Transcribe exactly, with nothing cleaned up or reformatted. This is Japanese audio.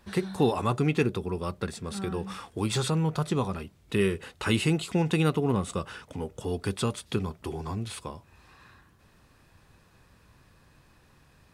結構甘く見てるところがあったりしますけど、はい、お医者さんの立場から言って大変基本的なところなんですが、この高血圧っていうのはどうなんですか？